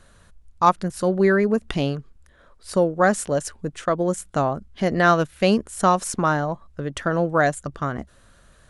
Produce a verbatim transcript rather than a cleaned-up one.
often so weary with pain, so restless with troublous thought, had now the faint, soft smile of eternal rest upon it.